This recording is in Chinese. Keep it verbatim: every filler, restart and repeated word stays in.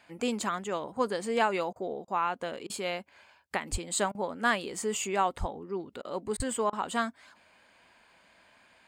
稳定长久或者是要有火花的一些感情生活，那也是需要投入的，而不是说好像